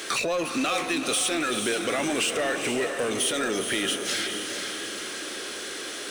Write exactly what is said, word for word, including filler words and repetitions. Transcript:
close, not at the center of the bit, but I'm going to start to where, or the center of the piece.